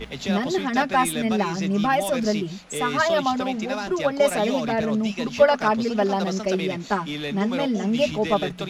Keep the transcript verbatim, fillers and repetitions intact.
ನನ್ನ ಹಣಕಾಸಿನೆಲ್ಲ ನಿಭಾಯಿಸೋದ್ರಲ್ಲಿ ಸಹಾಯ ಮಾಡೋ ಒಬ್ರು ಒಳ್ಳೆ ಸಲಹೆಗಾರರನ್ನು ಹುಡ್ಕೊಳಕ್ ಆಗ್ಲಿಲ್ವಲ್ಲ ನನ್ನ ಕೈಲಿ ಅಂತ ನನ್ ಮೇಲೆ ನಂಗೆ ಕೋಪ ಬರ್ತು.